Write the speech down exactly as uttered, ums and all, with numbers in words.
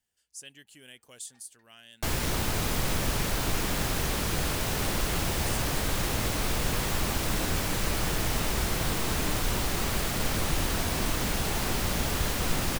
Send your Q and A questions to Ryan.